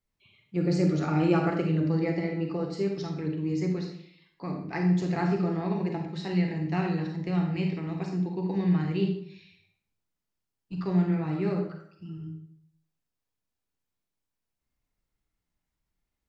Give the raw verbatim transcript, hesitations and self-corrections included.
Yo qué sé, pues ahí aparte que no podría tener mi coche, pues aunque lo tuviese, pues co hay mucho tráfico, ¿no? Como que tampoco sale rentable, la gente va en metro, ¿no? Pasa un poco como en Madrid y como en Nueva York, que